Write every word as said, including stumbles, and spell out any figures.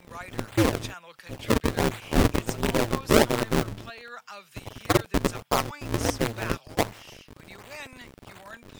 writer and channel contributor. It's almost time for Player of the Year. There's a points battle. When you win, you earn